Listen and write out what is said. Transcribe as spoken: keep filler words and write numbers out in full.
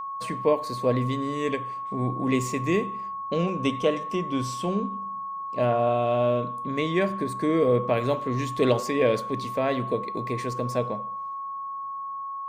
supports, que ce soit les vinyles ou, ou les C D, ont des qualités de son euh, meilleures que ce que, euh, par exemple, juste lancer euh, Spotify ou, quoi, ou quelque chose comme ça, quoi.